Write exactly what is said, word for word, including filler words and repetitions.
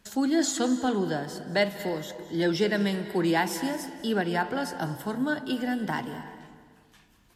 Les fulles són peludes, verd fosc, lleugerament coriàcies i variables en forma i grandària.